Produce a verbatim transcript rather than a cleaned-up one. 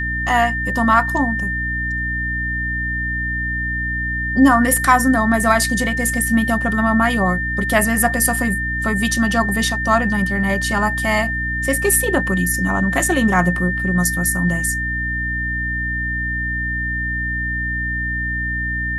É, retomar a conta. Não, nesse caso não, mas eu acho que o direito ao esquecimento é um problema maior, porque às vezes a pessoa foi, foi vítima de algo vexatório na internet e ela quer ser esquecida por isso, né? Ela não quer ser lembrada por, por uma situação dessa.